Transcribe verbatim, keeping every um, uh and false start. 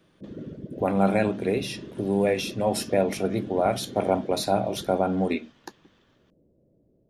Quan l'arrel creix, produeix nous pèls radiculars per reemplaçar els que van morir.